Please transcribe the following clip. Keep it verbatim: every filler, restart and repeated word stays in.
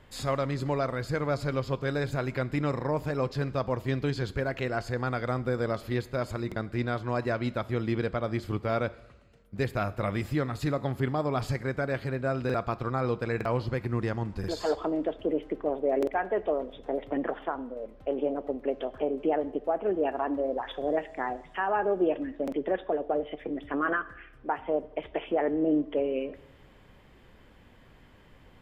Ahora mismo las reservas en los hoteles alicantinos roza el ochenta por ciento y se espera que la semana grande de las fiestas alicantinas no haya habitación libre para disfrutar de esta tradición. Así lo ha confirmado la secretaria general de la patronal hotelera Osbec, Nuria Montes. Los alojamientos turísticos de Alicante, todos los hoteles están rozando el, el lleno completo. El día veinticuatro, el día grande de las hogueras, cae sábado, viernes veintitrés, con lo cual ese fin de semana va a ser especialmente